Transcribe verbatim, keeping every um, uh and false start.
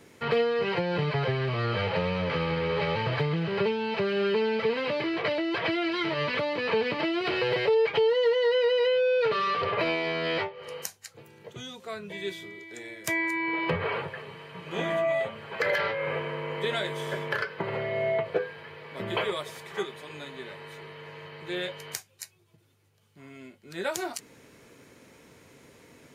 という感じです。えー、ノイズも出ないです。まあ出てはすけどそんなに出ないです。で、うん、値段が